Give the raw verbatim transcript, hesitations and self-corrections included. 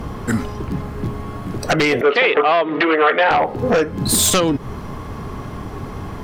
I mean, that's okay, what we're um, doing right now. Uh, so,